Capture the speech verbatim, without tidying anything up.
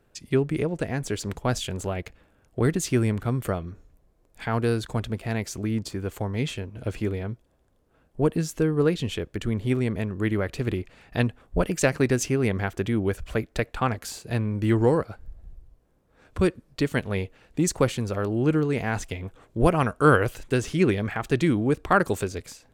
you'll be able to answer some questions like, where does helium come from? How does quantum mechanics lead to the formation of helium? What is the relationship between helium and radioactivity? And what exactly does helium have to do with plate tectonics and the aurora? Put differently, these questions are literally asking, what on earth does helium have to do with particle physics?